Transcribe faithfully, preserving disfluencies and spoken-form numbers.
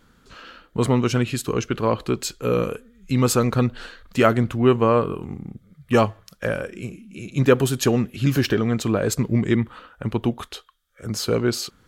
Was man wahrscheinlich historisch betrachtet äh, immer sagen kann, die Agentur war ja äh, in der Position, Hilfestellungen zu leisten, um eben ein Produkt, ein Service